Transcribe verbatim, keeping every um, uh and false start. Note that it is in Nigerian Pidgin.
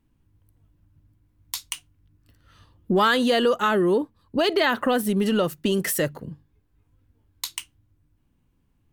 One yellow arrow wey dey across the middle of pink circle.